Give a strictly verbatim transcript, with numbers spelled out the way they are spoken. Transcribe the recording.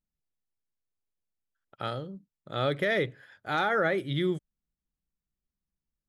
Oh, okay. All right. You've